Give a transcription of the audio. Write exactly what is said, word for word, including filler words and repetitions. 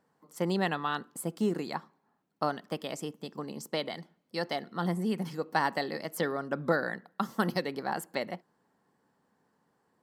se nimenomaan se kirja on, tekee siitä niin, kuin niin speden. Joten mä olen siitä niin kuin päätellyt, että se Rhonda Byrne on jotenkin vähän spede.